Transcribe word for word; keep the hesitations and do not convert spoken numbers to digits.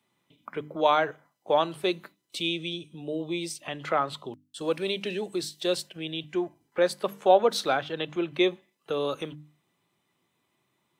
require config, T V, movies and transcode. So what we need to do is just we need to press the forward slash and it will give the